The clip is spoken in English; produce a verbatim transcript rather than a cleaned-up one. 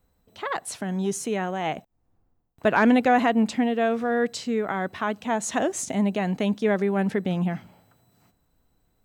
Katz from U C L A. But I'm going to go ahead and turn it over to our podcast host. And again, thank you everyone for being here.